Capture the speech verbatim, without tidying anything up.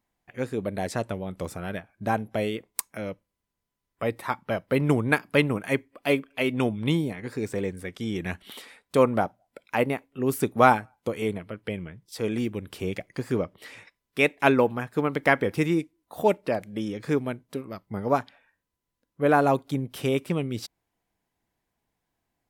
ก็คือบรรดาชาติตะวันตกสหรัฐเนี่ยดันไปเอ่อไปแบบไปหนุนน่ะไปหนุนไอ้ไอ้ไอ้หนุ่มนี่อ่ะก็คือเซเลนสกี้นะจนแบบไอ้เนี่ยรู้สึกว่าตัวเองเนี่ยมันเป็นเหมือนเชอร์รี่บนเค้กอ่ะก็คือแบบเก็ตอารมณ์มั้ยคือมันเป็นการเปรียบเทียบที่โคตรจะดีคือมันแบบเหมือนกับว่าเวลาเรากินเค้กที่มันมี